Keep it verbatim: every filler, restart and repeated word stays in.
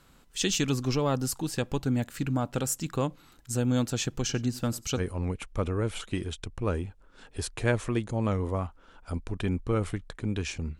W sieci rozgorzała dyskusja po tym, jak firma Trustico, zajmująca się pośrednictwem sprzedaży, on which Paderewski is to play, is carefully gone over and put in perfect condition.